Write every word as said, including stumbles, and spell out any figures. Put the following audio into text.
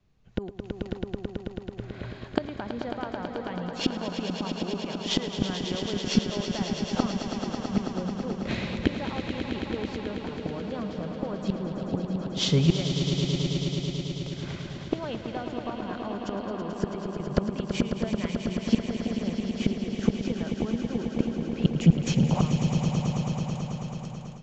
度。根据法新社报道，六百年气候变化服务表示，暖流为气候带来创纪录温度，并在奥地利、瑞士跟法国酿成破纪录的温暖十月。另外也提到说，包含澳洲、俄罗斯这些远东地区跟南极西部部分地区也出现了温度低于平均的情况。